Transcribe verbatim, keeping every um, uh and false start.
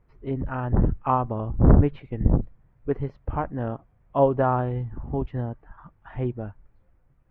in Ann Arbor, Michigan with his partner Odile Hochner Haber.